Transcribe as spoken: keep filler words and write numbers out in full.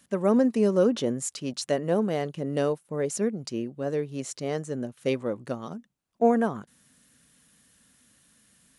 The Roman theologians teach that no man can know for a certainty whether he stands in the favor of God or not.